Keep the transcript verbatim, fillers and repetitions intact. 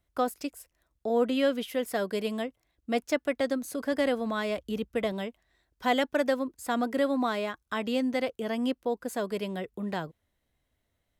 Acoustics, audio visual സൗകര്യങ്ങൾ, മെച്ചപ്പെട്ടതും സുഖകരവുമായ ഇരിപ്പിടങ്ങൾ, ഫലപ്രദവും സമഗ്രവുമായ അടിയന്തര ഇറങ്ങിപ്പോക്ക് സൗകര്യങ്ങൾ ഉണ്ടാകും.